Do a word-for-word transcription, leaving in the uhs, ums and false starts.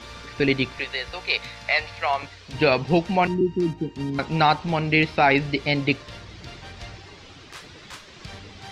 actually decreases. Okay, and from the Bhuk Mandir to Nath Mandir size and decreases.